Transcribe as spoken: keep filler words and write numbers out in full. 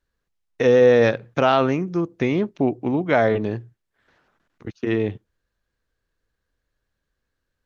É, para além do tempo, o lugar, né? Porque